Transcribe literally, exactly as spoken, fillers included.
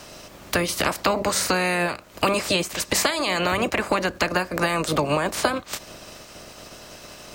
То есть автобусы, у них есть расписание, но они приходят тогда, когда им вздумается.